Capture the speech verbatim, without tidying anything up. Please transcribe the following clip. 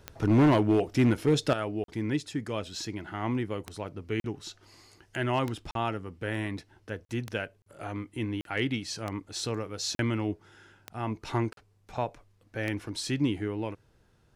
But when I walked in, the first day I walked in, these two guys were singing harmony vocals like the Beatles. And I was part of a band that did that um, in the eighties, um, sort of a seminal um, punk pop band from Sydney who a lot of